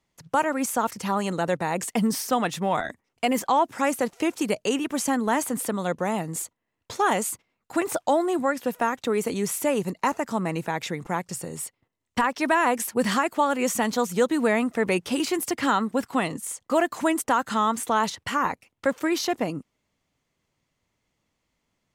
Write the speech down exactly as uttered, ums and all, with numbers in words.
buttery soft Italian leather bags, and so much more. And is all priced at fifty to eighty percent less than similar brands. Plus, Quince only works with factories that use safe and ethical manufacturing practices. Pack your bags with high-quality essentials you'll be wearing for vacations to come with Quince. Go to quince.com slash pack for free shipping.